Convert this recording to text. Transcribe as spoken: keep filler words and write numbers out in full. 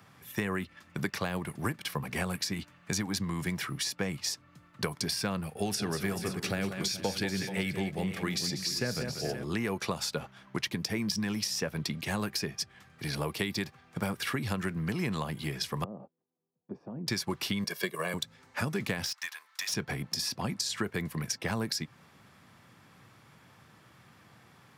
theory that the cloud ripped from a galaxy as it was moving through space. Doctor Sun also revealed that the cloud was spotted in Able one three six seven, or Leo cluster, which contains nearly seventy galaxies. It is located about three hundred million light-years from Earth. The scientists were keen to figure out how the gas didn't dissipate despite stripping from its galaxy.